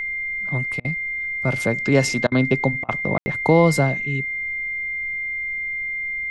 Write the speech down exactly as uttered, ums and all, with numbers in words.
Ok, perfecto. Y así también te comparto varias cosas y